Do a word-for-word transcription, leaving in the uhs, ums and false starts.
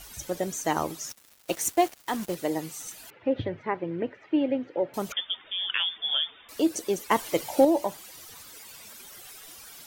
for themselves. Expect ambivalence. Patients having mixed feelings or con- It is at the core of